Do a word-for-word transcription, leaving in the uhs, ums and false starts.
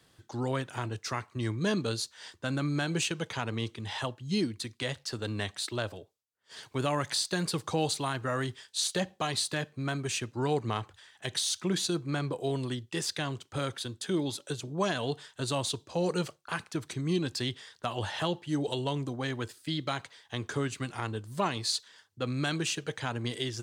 grow it and attract new members, then the Membership Academy can help you to get to the next level. With our extensive course library, step-by-step membership roadmap, exclusive member-only discount perks and tools, as well as our supportive, active community that will help you along the way with feedback, encouragement and advice, the Membership Academy is